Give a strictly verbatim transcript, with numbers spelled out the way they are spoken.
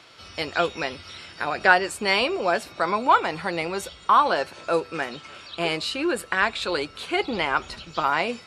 in Oatman. How it got its name was from a woman. Her name was Olive Oatman, and she was actually kidnapped by